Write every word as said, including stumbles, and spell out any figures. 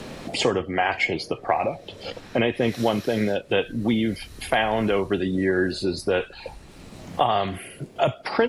sort of matches the product. And I think one thing that, that we've found over the years is that um, a